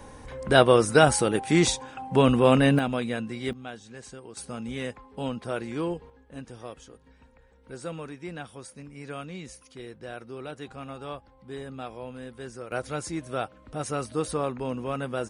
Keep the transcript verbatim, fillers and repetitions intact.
دوازده سال پیش به عنوان نماینده مجلس استانی اونتاریو انتخاب شد. رضا موریدی نخستین ایرانی است که در دولت کانادا به مقام وزارت رسید و پس از دو سال به عنوان وزیر